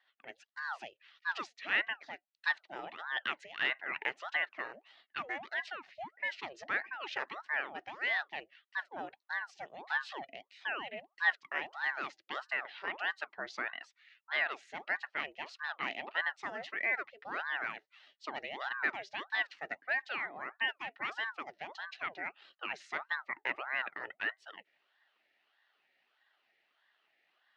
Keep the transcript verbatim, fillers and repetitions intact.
It's easy. You just turn on the gift mode on Etsy app or Etsy dot com, and then answer a few questions about how your shopping file with the American gift mode instantly gets you a curated gift idea list based on hundreds of personas. They are simple to find gifts made by independent sellers for other people in your life. So whether you want a Mother's Day gift for the craft or a birthday present for the vintage hunter, there is something for everyone on Etsy.